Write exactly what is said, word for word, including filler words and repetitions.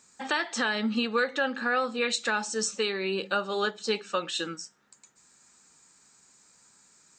At that time, he worked on Karl Weierstrass's theory of elliptic functions.